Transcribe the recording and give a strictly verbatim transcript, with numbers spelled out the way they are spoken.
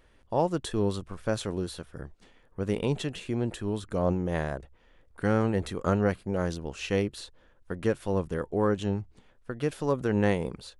All the tools of Professor Lucifer were the ancient human tools gone mad, grown into unrecognizable shapes, forgetful of their origin, forgetful of their names,